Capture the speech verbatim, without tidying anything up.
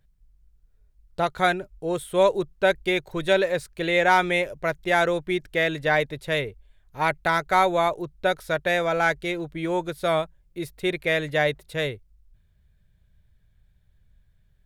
तखन, ओ स्वऊतक के खुजल स्क्लेरामे प्रत्यारोपित कयल जाइत छै आ टाँका वा ऊतक सटयवला के उपयोगसँ स्थिर कयल जाइत छै।